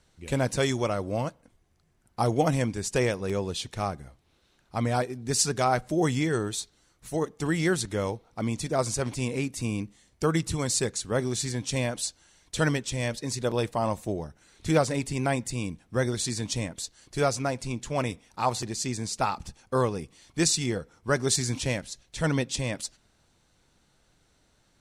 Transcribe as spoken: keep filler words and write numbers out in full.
Yeah. Can I tell you what I want? I want him to stay at Loyola Chicago. I mean, I, this is a guy four years, four, three years ago, I mean, twenty seventeen eighteen, thirty-two and six, regular season champs, tournament champs, N C double A Final Four. twenty eighteen nineteen, regular season champs. twenty nineteen twenty, obviously the season stopped early. This year, regular season champs, tournament champs.